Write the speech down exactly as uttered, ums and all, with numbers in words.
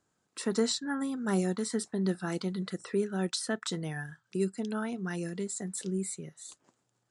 Traditionally, "Myotis" has been divided into three large subgenera: Leuconoe, Myotis, and Silesius.